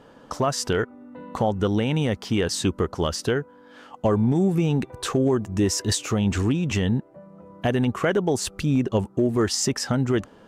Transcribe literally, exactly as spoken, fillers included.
cluster called the Laniakea supercluster are moving toward this strange region at an incredible speed of over six hundred